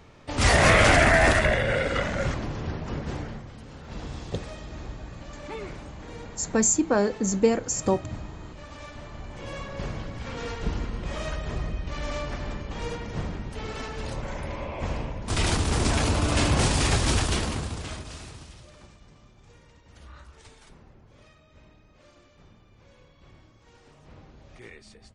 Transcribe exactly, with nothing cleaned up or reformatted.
Спасибо, Сбер, стоп. ¿Qué es esto?